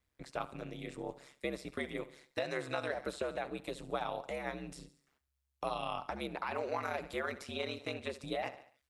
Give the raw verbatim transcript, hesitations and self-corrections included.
stuff, and then the usual fantasy preview. Then there's another episode that week as well, and uh, I mean, I don't want to guarantee anything just yet,